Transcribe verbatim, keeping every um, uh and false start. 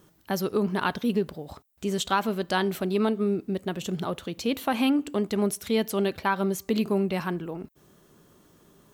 also irgendeine Art Regelbruch. Diese Strafe wird dann von jemandem mit einer bestimmten Autorität verhängt und demonstriert so eine klare Missbilligung der Handlung.